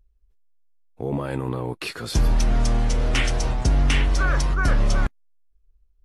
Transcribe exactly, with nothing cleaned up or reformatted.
お前の名を聞かせて。